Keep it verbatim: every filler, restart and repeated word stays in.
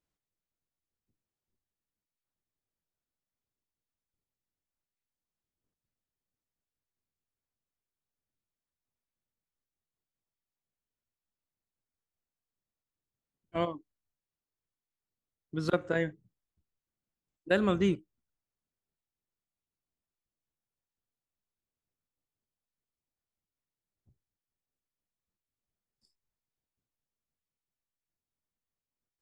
اه بالظبط ايوه. ده المالديف.